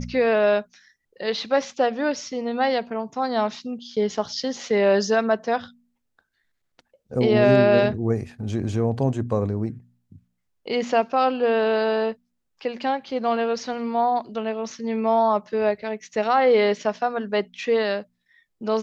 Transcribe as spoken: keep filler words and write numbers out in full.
que, euh, je sais pas si tu as vu au cinéma il y a pas longtemps, il y a un film qui est sorti, c'est euh, The Amateur. Euh, Et, Oui, oui, euh, oui, j'ai j'ai entendu parler, oui. et ça parle euh, quelqu'un qui est dans les renseignements, dans les renseignements un peu hackers, et cetera. Et sa femme, elle va être tuée euh, dans